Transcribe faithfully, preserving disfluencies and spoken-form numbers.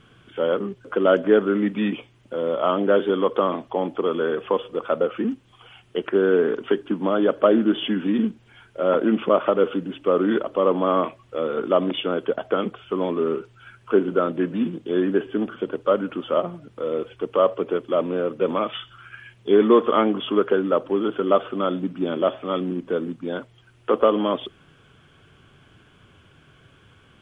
Sahel, que la guerre de Libye euh, a engagé l'OTAN contre les forces de Kadhafi et que effectivement il n'y a pas eu de suivi. Euh, une fois Kadhafi disparu, apparemment euh, la mission a été atteinte selon le président Déby et il estime que c'était pas du tout ça, euh, c'était pas peut-être la meilleure démarche. Et l'autre angle sur lequel il a posé, c'est l'arsenal libyen, l'arsenal militaire libyen, totalement